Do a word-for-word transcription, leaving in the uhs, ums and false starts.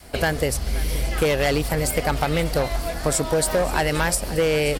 importantes que realizan este campamento, por supuesto, además de,